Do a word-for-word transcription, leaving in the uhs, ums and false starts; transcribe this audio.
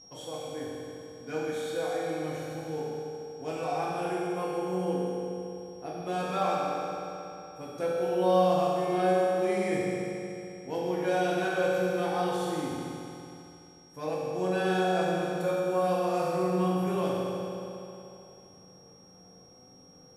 وصحبه ذوي السعي المشكور والعمل المبرور. أما بعد، فاتقوا الله بما يرضيه ومجانبة معاصيه، فربنا أهل التقوى وأهل المغفرة.